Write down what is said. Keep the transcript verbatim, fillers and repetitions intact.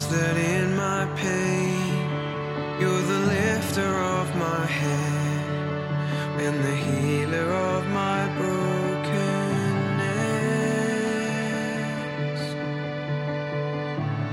that in my pain, you're the lifter of my head and the healer of my brokenness.